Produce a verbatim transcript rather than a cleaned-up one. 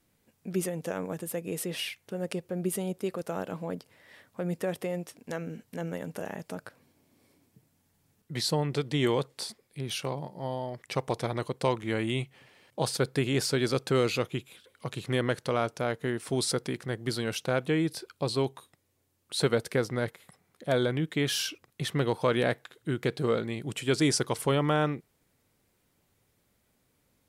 bizonytalan volt az egész, és tulajdonképpen bizonyítékot arra, hogy, hogy mi történt, nem, nem nagyon találtak. Viszont Diott és a, a csapatának a tagjai azt vették észre, hogy ez a törzs, akik, akiknél megtalálták Fawcettéknek bizonyos tárgyait, azok szövetkeznek ellenük, és, és meg akarják őket ölni. Úgyhogy az éjszaka folyamán